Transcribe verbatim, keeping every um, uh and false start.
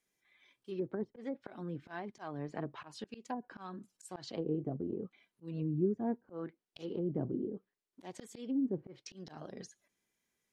Get your first visit for only five dollars at apostrophe.com slash AAW when you use our code A A W. That's a savings of fifteen dollars.